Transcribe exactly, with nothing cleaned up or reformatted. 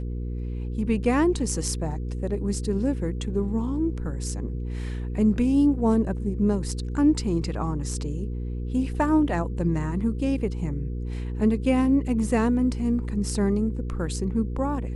He began to suspect that it was delivered to the wrong person, and being one of the most untainted honesty, he found out the man who gave it him, and again examined him concerning the person who brought it.